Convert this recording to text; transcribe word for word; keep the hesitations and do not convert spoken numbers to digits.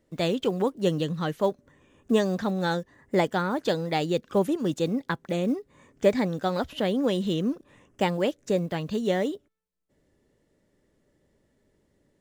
kinh tế Trung Quốc dần dần hồi phục. Nhưng không ngờ lại có trận đại dịch covid mười chín ập đến, trở thành con lốc xoáy nguy hiểm, càn quét trên toàn thế giới.